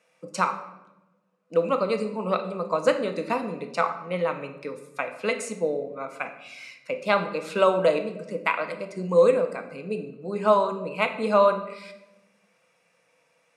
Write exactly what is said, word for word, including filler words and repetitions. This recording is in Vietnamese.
được chọn. Đúng là có nhiều thứ không được chọn, nhưng mà có rất nhiều thứ khác mình được chọn, nên là mình kiểu phải flexible và phải phải theo một cái flow đấy, mình có thể tạo ra những cái thứ mới rồi cảm thấy mình vui hơn, mình happy hơn.